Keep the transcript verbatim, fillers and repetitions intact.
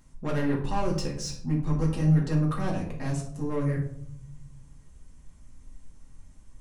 What are your politics, Republican or Democratic? Asked the lawyer.